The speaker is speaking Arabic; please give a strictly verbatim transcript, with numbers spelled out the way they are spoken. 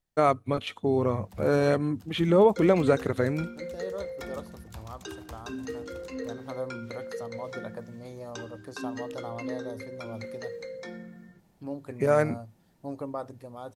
لعب ماتش كورة، آم، مش اللي هو كلها مذاكرة، فاهمني؟ انت ايه رأيك في الدراسة في الجامعات بشكل عام؟ احنا يعني احنا دايما بنركز على المواد الأكاديمية وما بنركزش على المواد العملية اللي هتفيدنا بعد كده. ممكن يعني آه، ممكن بعد الجامعات